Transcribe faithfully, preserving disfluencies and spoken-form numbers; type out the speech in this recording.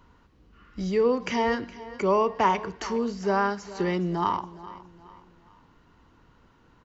You can go back to the train now.